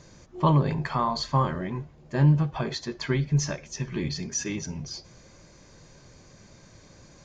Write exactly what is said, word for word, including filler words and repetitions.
Following Carr's firing, Denver posted three consecutive losing seasons.